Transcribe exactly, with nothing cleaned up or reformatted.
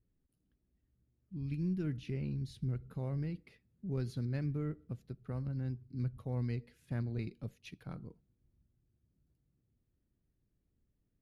Leander James McCormick was a member of the prominent McCormick family of Chicago.